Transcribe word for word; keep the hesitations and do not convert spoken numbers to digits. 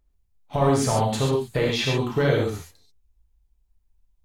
Horizontal facial growth.